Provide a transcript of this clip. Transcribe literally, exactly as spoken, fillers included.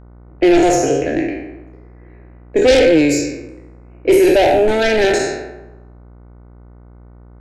in a hospital clinic. The great news is that about nine out